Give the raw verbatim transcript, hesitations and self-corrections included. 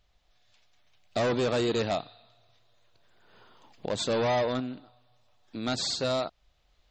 أو بغيرها، وسواء مس